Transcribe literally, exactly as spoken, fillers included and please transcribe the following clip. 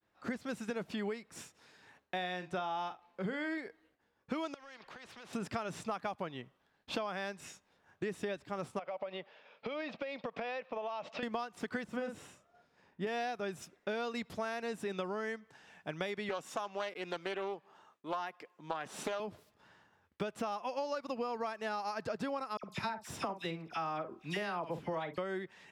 Christmas is in a few weeks, and uh, who who in the room Christmas has kind of snuck up on you? Show of hands. This year it's kind of snuck up on you. Who is being prepared for the last two months for Christmas? Yeah, those early planners in the room, and maybe you're somewhere in the middle like myself. But uh, all over the world right now, I, I do want to unpack something uh, now before I go